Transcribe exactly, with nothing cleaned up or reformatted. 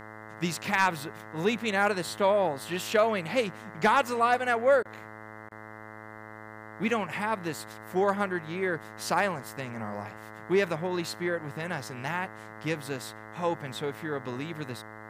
these calves leaping out of the stalls, just showing, hey, God's alive and at work. We don't have this four hundred year silence thing in our life. We have the Holy Spirit within us, and that gives us hope. And so if you're a believer this